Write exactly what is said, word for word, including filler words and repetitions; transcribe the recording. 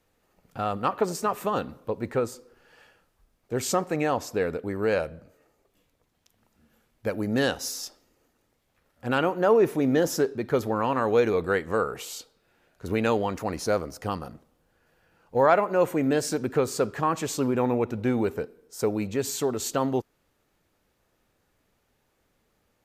Um, not because it's not fun, but because there's something else there that we read that we miss. And I don't know if we miss it because we're on our way to a great verse, because we know one twenty-seven's coming. Or I don't know if we miss it because subconsciously we don't know what to do with it. So we just sort of stumble